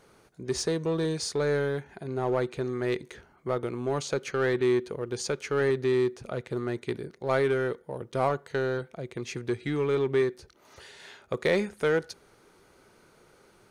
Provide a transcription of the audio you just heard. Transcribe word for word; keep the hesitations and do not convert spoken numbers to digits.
disable this layer, and now I can make wagon more saturated or desaturated. I can make it lighter or darker. I can shift the hue a little bit. Okay, third,